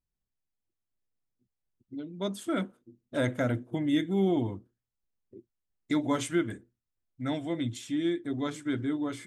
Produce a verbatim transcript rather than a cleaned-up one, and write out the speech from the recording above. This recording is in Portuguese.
Boto fé. É, cara, comigo eu gosto de beber. Não vou mentir, eu gosto de beber, eu gosto